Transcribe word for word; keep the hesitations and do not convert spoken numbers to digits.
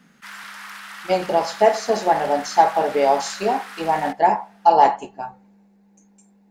Mentre els perses van avançar per Beòcia i van entrar a l'Àtica.